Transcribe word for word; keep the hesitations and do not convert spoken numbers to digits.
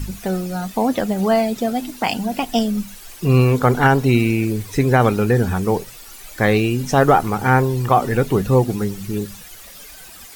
từ phố trở về quê chơi với các bạn, với các em. Ừ, còn An thì sinh ra và lớn lên ở Hà Nội. Cái giai đoạn mà An gọi đấy là tuổi thơ của mình thì